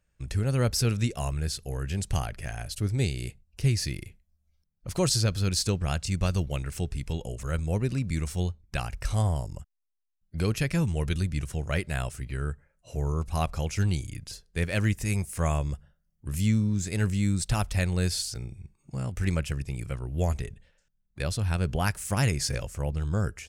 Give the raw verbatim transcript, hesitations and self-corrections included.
To another episode of the Ominous Origins podcast with me, Casey. Of course, this episode is still brought to you by the wonderful people over at morbidly beautiful dot com. Go check out Morbidly Beautiful right now for your horror pop culture needs. They have everything from reviews, interviews, top ten lists, and, well, pretty much everything you've ever wanted. They also have a Black Friday sale for all their merch.